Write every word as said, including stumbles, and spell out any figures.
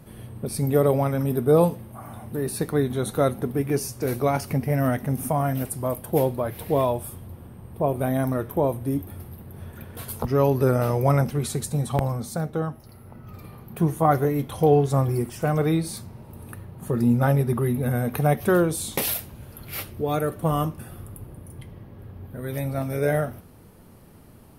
that Singhiozzo wanted me to build. Basically just got the biggest uh, glass container I can find. That's about twelve by twelve, twelve diameter, twelve deep. Drilled uh, one and three sixteenths hole in the center, two five eighths holes on the extremities for the ninety degree uh, connectors, water pump, everything's under there.